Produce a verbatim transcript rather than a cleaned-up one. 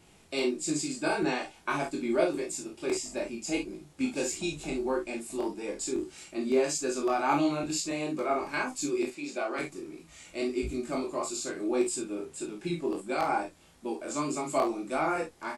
And since he's done that, I have to be relevant to the places that he take me, because he can work and flow there too. And yes, there's a lot I don't understand, but I don't have to if he's directing me. And it can come across a certain way to the to the people of God. But as long as I'm following God, I